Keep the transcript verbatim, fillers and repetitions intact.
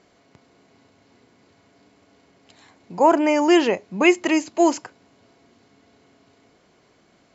горные лыжи быстрый спуск